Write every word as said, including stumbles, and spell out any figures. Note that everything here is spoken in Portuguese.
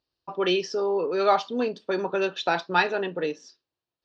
Por isso, eu gosto muito. Foi uma coisa que gostaste mais ou nem por isso?